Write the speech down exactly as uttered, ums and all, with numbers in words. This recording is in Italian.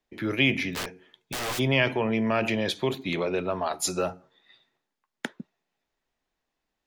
più rigide, in linea con l'immagine sportiva della Mazda.